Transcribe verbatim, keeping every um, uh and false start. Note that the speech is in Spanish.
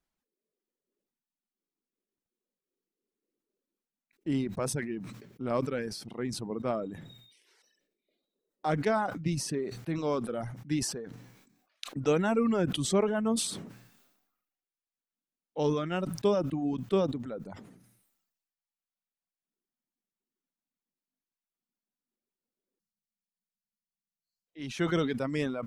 Y pasa que la otra es re insoportable. Acá dice, tengo otra, dice, donar uno de tus órganos o donar toda tu, toda tu plata. Y yo creo que también la,